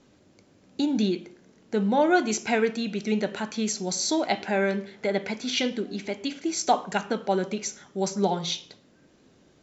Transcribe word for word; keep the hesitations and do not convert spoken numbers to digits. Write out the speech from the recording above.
Indeed, the moral disparity between the parties was so apparent that a petition to effectively stop gutter politics was launched.